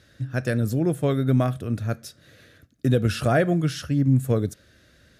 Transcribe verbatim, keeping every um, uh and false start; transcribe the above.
hat ja eine Solo-Folge gemacht und hat in der Beschreibung geschrieben, Folge